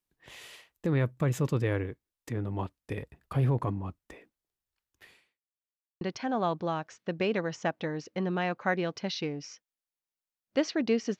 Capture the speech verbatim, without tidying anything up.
でもやっぱり外でやるっていうのもあって、開放感もあって。Atenolol blocks the beta receptors in the myocardial tissues. This reduces